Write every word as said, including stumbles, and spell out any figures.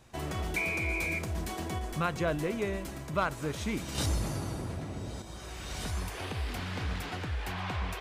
مجله ورزشی